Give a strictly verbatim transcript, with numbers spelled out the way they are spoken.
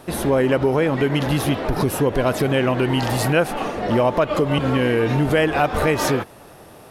soit élaboré en deux mille dix-huit pour que ce soit opérationnel en deux mille dix-neuf. Il n'y aura pas de commune nouvelle après ce